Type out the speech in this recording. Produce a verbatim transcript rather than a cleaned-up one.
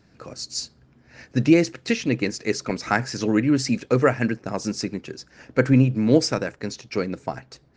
costs. The D A's petition against Eskom's hikes has already received over one hundred thousand signatures, but we need more South Africans to join the fight.